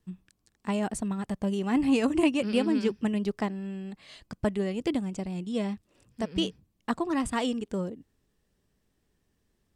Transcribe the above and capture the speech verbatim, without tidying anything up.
ayo semangat atau gimana, ya udah mm-hmm. dia menunjuk, menunjukkan kepedulian itu dengan caranya dia. Mm-hmm. Tapi aku ngerasain gitu